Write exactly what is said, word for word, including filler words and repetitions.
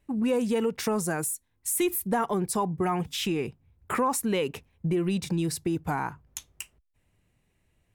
wear yellow trousers, sits down on top brown chair, cross leg, dey read newspaper.